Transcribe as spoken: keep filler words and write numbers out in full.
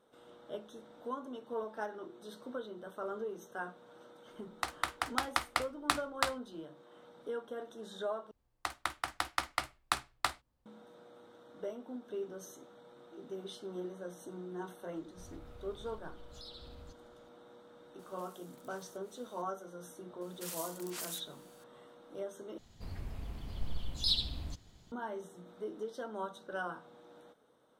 é que quando me colocaram no... Desculpa, gente, tá falando isso, tá? Mas todo mundo vai morrer um dia. Eu quero que jogue bem comprido assim. E deixem eles assim na frente, assim, todos jogados. E coloque bastante rosas, assim, cor de rosa no caixão. Essa me... Mas de, deixa a morte pra lá.